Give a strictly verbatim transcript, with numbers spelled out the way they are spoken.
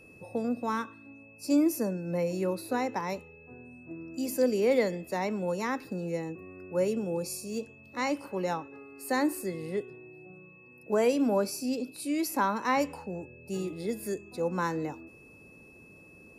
红花，精神没有衰败。以色列人在摩押平原为摩西哀哭了三十日，为摩西沮丧哀哭的日子就满了。